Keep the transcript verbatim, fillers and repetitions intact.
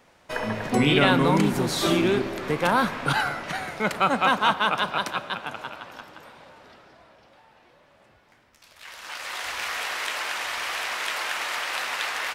ミラのみぞ知るってか。